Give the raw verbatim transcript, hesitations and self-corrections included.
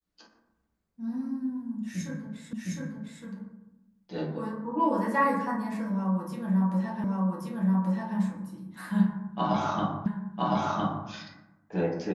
嗯，是的，是是的，是的。我对不过我在家里看电视的话，我基本上不太看的话，我基本上不太看手机。啊啊，对